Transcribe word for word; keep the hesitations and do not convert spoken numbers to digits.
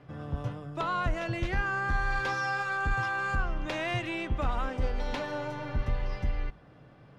पायलिया मेरी पायलिया।